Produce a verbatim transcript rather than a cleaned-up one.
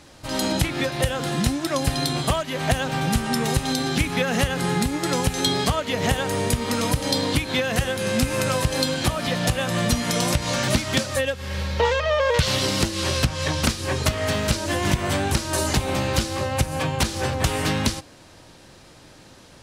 Keep your head up, moving on. Hold your head up, moving on. Keep your head up, moving on. Hold your head up, moving on. Keep your head up, moving on. Hold your head up, moving on. Keep your head up.